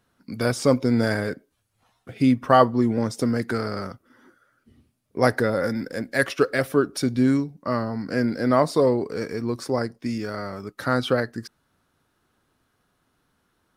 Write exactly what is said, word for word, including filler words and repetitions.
that's something that he probably wants to make a like a an, an extra effort to do. Um, and and also it looks like the uh, the contract.